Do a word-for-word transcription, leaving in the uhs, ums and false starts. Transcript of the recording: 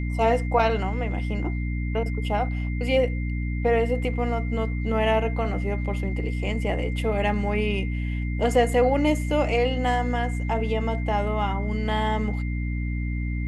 ¿Sabes cuál, no? Me imagino. ¿Lo has escuchado? Pues sí, pero ese tipo no, no, no era reconocido por su inteligencia. De hecho, era muy... O sea, según esto, él nada más había matado a una mujer